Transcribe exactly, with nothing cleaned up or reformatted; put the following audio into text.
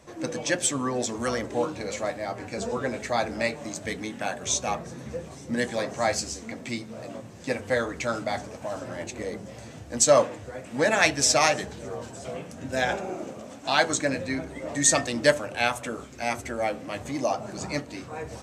But the GIPSA rules are really important to us right now because we're going to try to make these big meat packers stop manipulating prices and compete and get a fair return back to the farm and ranch gate. And so when I decided that I was going to do do something different after after I, my feedlot was empty,